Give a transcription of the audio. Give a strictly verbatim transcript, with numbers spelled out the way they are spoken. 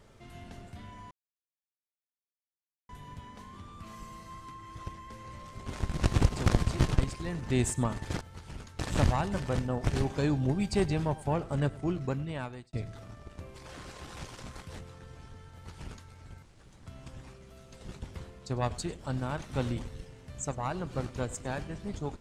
Iceland દેશમાં સવાલ number નવ એવું કયું મૂવી છે જેમાં ફળ અને ફૂલ બંને આવે છે? જવાબ છે અનારકલી. સવાલ નંબર દસ કયા દેશની છોકરી